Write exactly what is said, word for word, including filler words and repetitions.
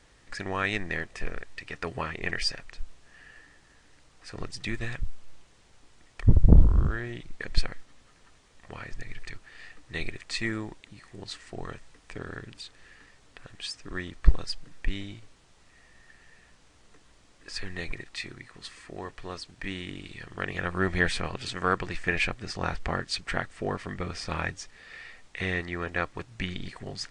x and y in there to, to get the y-intercept. So let's do that. Three, I'm sorry, y is negative two. Negative two equals four thirds times three plus b. So negative two equals four plus b. I'm running out of room here, so I'll just verbally finish up this last part. Subtract four from both sides, and you end up with b equals